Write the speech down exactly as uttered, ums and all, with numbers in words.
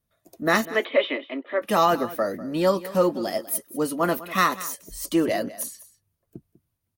Mathematician and cryptographer Neil Koblitz was one of Katz's students.